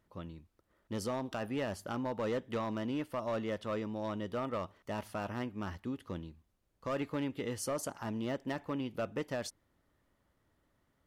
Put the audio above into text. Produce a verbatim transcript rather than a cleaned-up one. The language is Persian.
کنیم. نظام قوی است، اما باید دامنه فعالیت‌های معاندان را در فرهنگ محدود کنیم. کاری کنیم که احساس امنیت نکنید و بترسید